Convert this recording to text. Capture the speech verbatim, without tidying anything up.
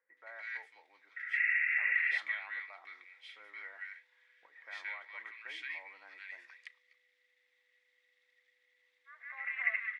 be barefoot, but we'll just have a scan around the band for uh, what it sounds like on retrieve more than anything.